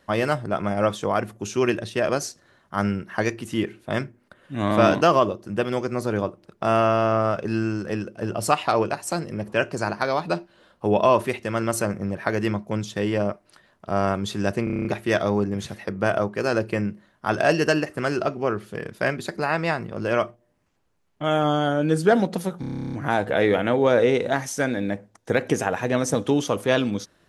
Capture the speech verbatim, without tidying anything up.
معينة، لا ما يعرفش، هو عارف قشور الأشياء بس عن حاجات كتير، فاهم؟ اه. فده غلط، ده من وجهة نظري غلط. آه ال ال الأصح أو الأحسن إنك تركز على حاجة واحدة. هو اه في احتمال مثلا إن الحاجة دي ما تكونش هي آه مش اللي هتنجح فيها أو اللي مش هتحبها أو كده، لكن على الأقل ده الاحتمال الأكبر، في فاهم بشكل عام يعني، ولا إيه رأيك؟ آه نسبيا متفق معاك، ايوه. يعني هو ايه احسن انك تركز على حاجه مثلا توصل فيها